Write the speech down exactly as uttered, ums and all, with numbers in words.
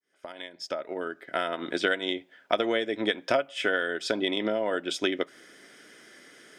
finance dot org. Um, is there any other way they can get in touch or send you an email or just leave a